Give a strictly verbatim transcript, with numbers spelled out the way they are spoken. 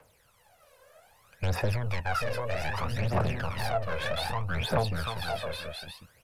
La saison des vacances semble se semble se semble se